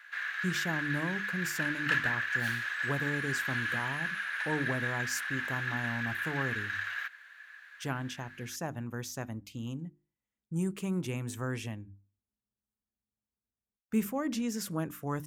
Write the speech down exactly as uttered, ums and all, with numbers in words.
He shall know concerning the doctrine, whether it is from God or whether I speak on my own authority. John chapter seven, verse seventeen, New King James Version. Before Jesus went forth